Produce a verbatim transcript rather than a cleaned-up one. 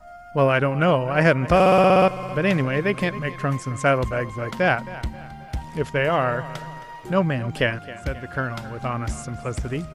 Well, I don't know. I hadn't thought. But anyway, they can't make trunks and saddlebags like that. If they are, no man can, said the colonel with honest simplicity.